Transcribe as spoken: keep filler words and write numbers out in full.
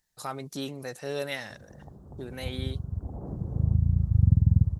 ความเป็นจริงแต่เธอเนี่ยอยู่ใน